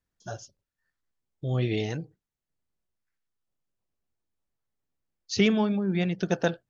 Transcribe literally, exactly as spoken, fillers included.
As- Muy bien. Sí, muy, muy bien. ¿Y tú qué tal?